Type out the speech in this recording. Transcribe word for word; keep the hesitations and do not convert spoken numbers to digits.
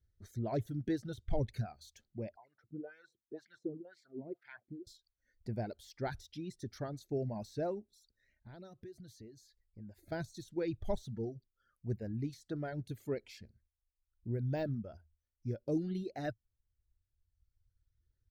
Life and Business podcast, where entrepreneurs, business owners, and life hackers develop strategies to transform ourselves and our businesses in the fastest way possible with the least amount of friction. Remember, you're only ever